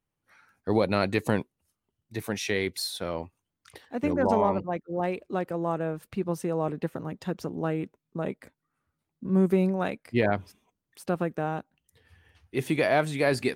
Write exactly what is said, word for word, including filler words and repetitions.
or whatnot, different different shapes. So I think there's long... a lot of like light, like a lot of people see a lot of different like types of light, like moving, like yeah, stuff like that. If you guys, as you guys get